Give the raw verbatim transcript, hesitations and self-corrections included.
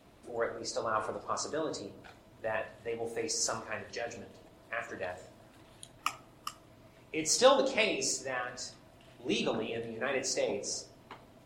or at least allow for the possibility that they will face some kind of judgment after death. It's still the case that legally in the United States,